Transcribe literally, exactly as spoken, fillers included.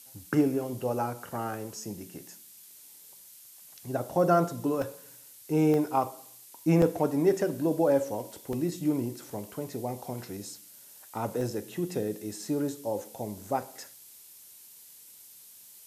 billion dollar crime syndicate. In accordance in a, in a coordinated global effort, police units from twenty-one countries have executed a series of covert